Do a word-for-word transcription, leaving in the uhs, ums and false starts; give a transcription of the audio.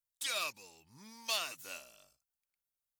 Double mother!